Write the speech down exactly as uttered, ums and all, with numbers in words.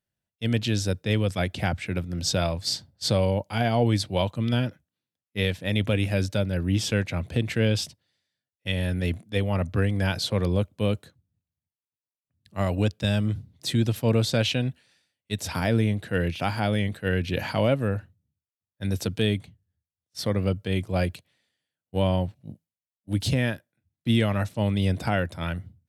images that they would like captured of themselves. So I always welcome that. If anybody has done their research on Pinterest and they, they want to bring that sort of lookbook uh, with them to the photo session, it's highly encouraged. I highly encourage it. However, and it's a big, sort of a big like, well, we can't be on our phone the entire time.